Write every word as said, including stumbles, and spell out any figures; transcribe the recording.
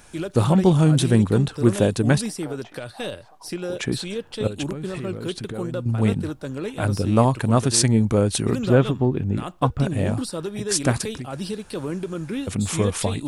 The humble homes of England, with their domestic watches, urge both heroes to go in and win, and the lark and other singing birds are observable in the upper air, ecstatically heaven for a fight.